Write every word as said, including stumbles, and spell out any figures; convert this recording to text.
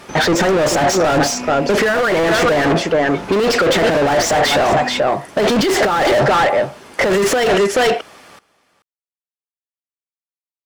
Actually, tell you about sex clubs. clubs. If you're ever in Amsterdam, Amsterdam, you need to go check out a live sex show. Sex show. Like, you just got it. Got it. Because it's like, it's like,